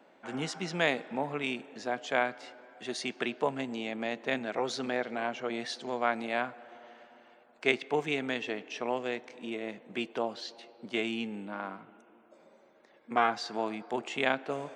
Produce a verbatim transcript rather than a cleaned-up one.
Dnes by sme mohli začať, že si pripomenieme ten rozmer nášho jestvovania, keď povieme, že človek je bytosť dejinná. Má svoj počiatok